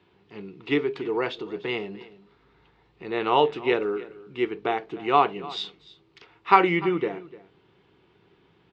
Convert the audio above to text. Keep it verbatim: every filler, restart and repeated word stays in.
and give it to the rest of the band, and then all together give it back to the audience. How do you do that?